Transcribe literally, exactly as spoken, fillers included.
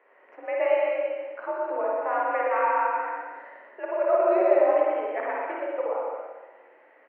ฉันไม่ได้เข้าตรวจตามเวลาแล้วมันก็ต้องเลื่อนเวลาอีกอะค่ะที่จะตรวจ